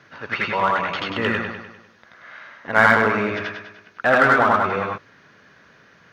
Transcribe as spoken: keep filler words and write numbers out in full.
the people I know can do. And I believe every one of you